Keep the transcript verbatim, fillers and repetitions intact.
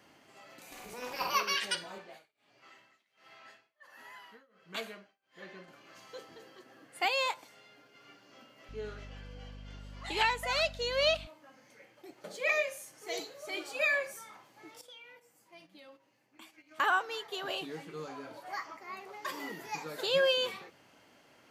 Make him. Make him. Say it. Here. You gotta say it, Kiwi. Cheers. Say, say cheers. Cheers. Thank you. How about me, Kiwi? Cheers, like this. Kiwi.